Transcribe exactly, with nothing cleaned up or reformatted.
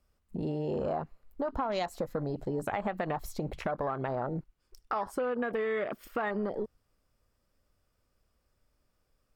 Yeah. No polyester for me, please. I have enough stink trouble on my own. Also, another fun